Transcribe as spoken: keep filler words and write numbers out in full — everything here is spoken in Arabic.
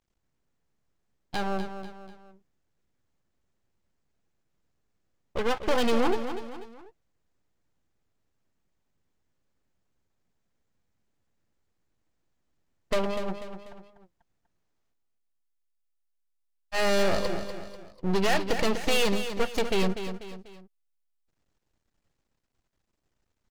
الرقم أنيمو بجد كان فين؟ رحت فين؟